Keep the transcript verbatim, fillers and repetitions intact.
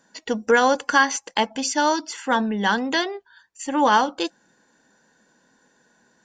to broadcast episodes from London throughout its